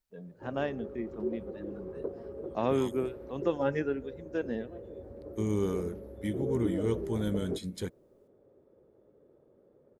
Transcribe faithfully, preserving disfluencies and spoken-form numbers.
하나에는 거의 독립을 했는데 아유 그 돈도 많이 들고 힘드네요. 그 미국으로 유학 보내면 진짜